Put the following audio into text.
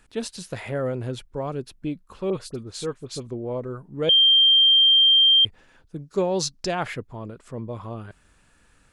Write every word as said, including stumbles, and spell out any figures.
just as the heron has brought its beak close to the surface of the water, ready, the gulls dash upon it from behind.